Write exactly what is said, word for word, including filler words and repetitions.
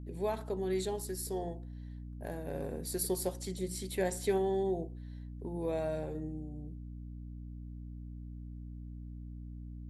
voir comment les gens se sont, euh, se sont sortis d'une situation ou, ou, euh,